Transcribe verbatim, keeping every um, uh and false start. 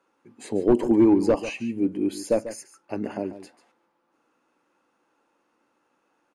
sont retrouvés aux archives de Saxe-Anhalt.